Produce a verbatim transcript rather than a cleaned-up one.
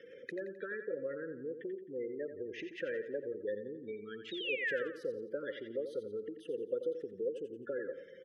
इतल्यान कांय प्रमाणात नोटीस मेळिल्ल्या भौशीक शाळेंतल्या भुरग्यांनी नेमांची औपचारीक संहिता आशिल्लो संघटीत स्वरुपाचो फुटबॉल सोदून काडलो.